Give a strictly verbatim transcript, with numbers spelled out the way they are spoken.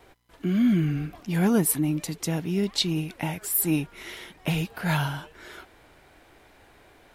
Mmm, you're listening to W G X C Acra.